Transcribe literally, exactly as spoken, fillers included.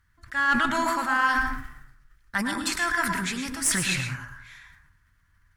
Blbouchová. Paní učitelka v družině to slyšela.